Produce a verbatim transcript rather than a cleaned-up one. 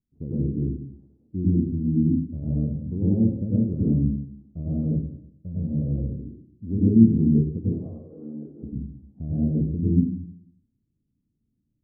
places is the uh, broad spectrum of uh, ways in which totalitarianism has been